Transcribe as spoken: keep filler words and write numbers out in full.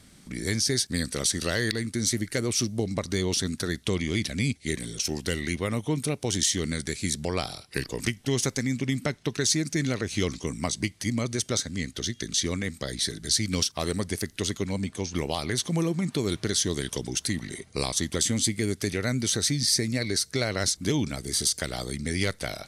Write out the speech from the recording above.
mientras Israel ha intensificado sus bombardeos en territorio iraní y en el sur del Líbano contra posiciones de Hezbollah. El conflicto está teniendo un impacto creciente en la región, con más víctimas, desplazamientos y tensión en países vecinos, además de efectos económicos globales como el aumento del precio del combustible. La situación sigue deteriorándose sin señales claras de una desescalada inmediata.